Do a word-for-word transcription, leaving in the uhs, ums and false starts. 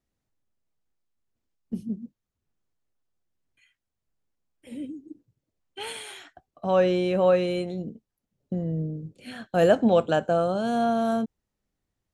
hồi hồi ừm, hồi lớp một là tớ